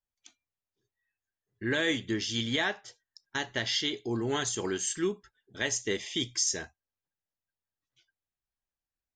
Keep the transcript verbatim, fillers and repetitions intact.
L'œil de Gilliatt, attaché au loin sur le sloop, restait fixe.